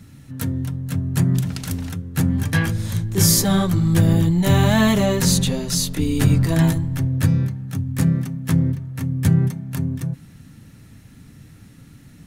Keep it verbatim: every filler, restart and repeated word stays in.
The summer night has just begun.